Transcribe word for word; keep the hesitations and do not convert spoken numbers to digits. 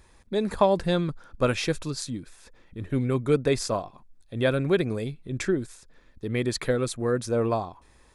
Men called him but a shiftless youth, in whom no good they saw, and yet unwittingly, in truth, they made his careless words their law.